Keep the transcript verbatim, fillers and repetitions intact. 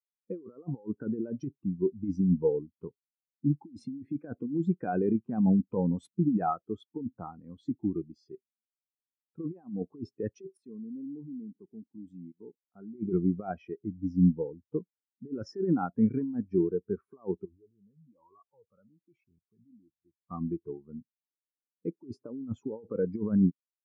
È ora la volta dell'aggettivo disinvolto, il cui significato musicale richiama un tono spigliato, spontaneo, sicuro di sé. Troviamo queste accezioni nel movimento conclusivo, allegro, vivace e disinvolto, della serenata in re maggiore per flauto, violino e viola, opera venticinque di Ludwig van Beethoven. È questa una sua opera giovanile,